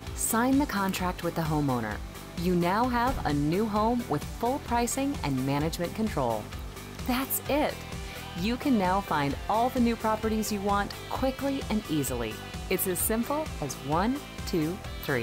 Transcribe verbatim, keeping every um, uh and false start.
Sign the contract with the homeowner. You now have a new home with full pricing and management control. That's it. You can now find all the new properties you want quickly and easily. It's as simple as one, two, three.